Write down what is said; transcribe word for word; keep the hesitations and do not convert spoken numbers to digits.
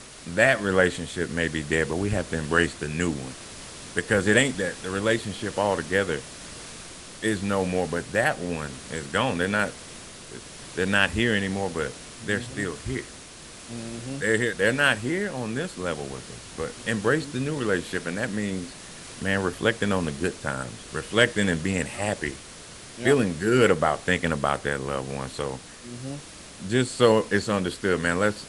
that relationship may be dead, but we have to embrace the new one. Because it ain't that. The relationship altogether is no more, but that one is gone. They're not they're not here anymore, but they're mm-hmm. still here. Mm-hmm. They're here. They're not here on this level with us, but embrace the new relationship. And that means, man, reflecting on the good times, reflecting and being happy, yeah. feeling good about thinking about that loved one. So mm-hmm. just so it's understood, man, let's